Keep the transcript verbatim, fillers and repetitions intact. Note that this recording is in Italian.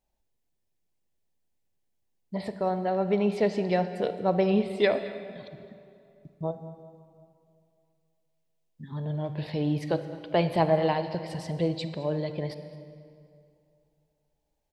La seconda, va benissimo il singhiozzo, va benissimo. No, no, non lo preferisco. Tu pensi a avere l'alito che sa sempre di cipolle, che ne so.